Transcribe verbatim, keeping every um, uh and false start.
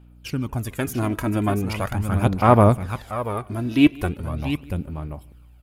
schlimme Konsequenzen haben kann, wenn man einen Schlaganfall hat, aber man lebt dann immer noch.